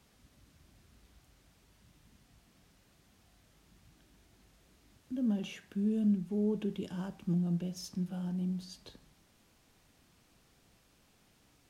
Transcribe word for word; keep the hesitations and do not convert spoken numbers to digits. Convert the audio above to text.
Oder mal spüren, wo du die Atmung am besten wahrnimmst.